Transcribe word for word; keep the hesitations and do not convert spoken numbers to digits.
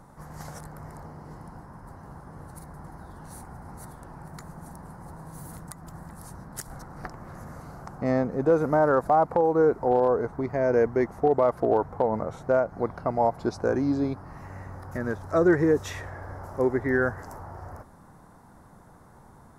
And it doesn't matter if I pulled it or if we had a big four by four pulling us, that would come off just that easy. And this other hitch over here